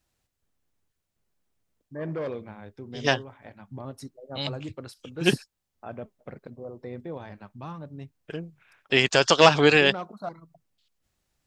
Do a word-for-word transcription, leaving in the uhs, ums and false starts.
Mendol. Nah, itu mendol iya. Wah enak banget sih. Apalagi hmm. pedes-pedes. Ada perkedel tempe, wah enak banget nih. Eh, cocok lah, Bir. Aku sarapan.